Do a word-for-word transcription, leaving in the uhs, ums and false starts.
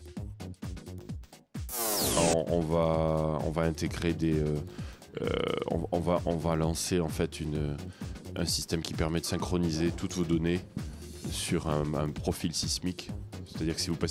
On, on, va, on va intégrer des... Euh, euh, on, on, va, on va lancer en fait une, un système qui permet de synchroniser toutes vos données sur un, un profil sismique. C'est-à-dire que si vous passez